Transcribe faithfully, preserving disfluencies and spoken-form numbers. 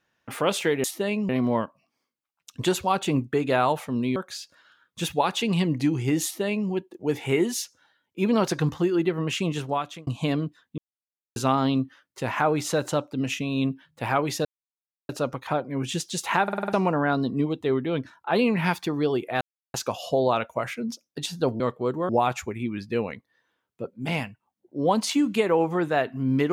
frustrated thing anymore. Just watching Big Al from New York's, just watching him do his thing with, with his, even though it's a completely different machine, just watching him design to how he sets up the machine, to how he sets up a cut. And it was just, just having someone around that knew what they were doing. I didn't even have to really ask, ask a whole lot of questions. I just had to New York Woodwork, watch what he was doing. But man, once you get over that middle